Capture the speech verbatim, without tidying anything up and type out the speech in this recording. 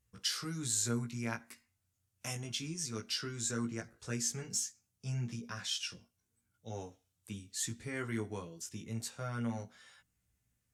true zodiac energies, your true zodiac placements in the astral, or the superior worlds, the internal